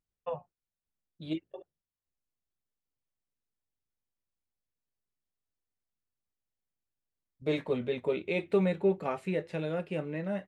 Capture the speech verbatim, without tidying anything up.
तो ये तो बिल्कुल बिल्कुल। एक तो मेरे को काफी अच्छा लगा कि हमने ना